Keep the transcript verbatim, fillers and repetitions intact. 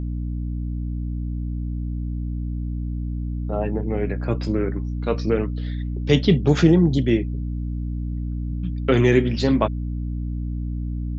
Aynen öyle. Katılıyorum. Katılıyorum. Peki bu film gibi önerebileceğin